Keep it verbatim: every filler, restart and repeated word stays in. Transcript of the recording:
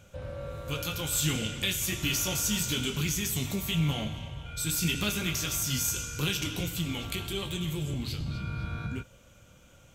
Votre attention, S C P cent six vient de briser son confinement. Ceci n'est pas un exercice. Brèche de confinement, quêteur de niveau rouge.